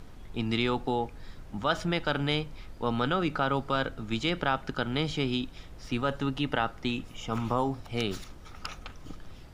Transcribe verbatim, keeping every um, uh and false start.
इंद्रियों को वश में करने व मनोविकारों पर विजय प्राप्त करने से ही शिवत्व की प्राप्ति संभव है।